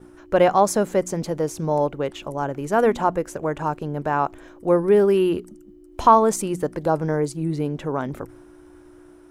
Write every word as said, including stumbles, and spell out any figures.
But it also fits into this mold, which a lot of these other topics that we're talking about were really policies that the governor is using to run for.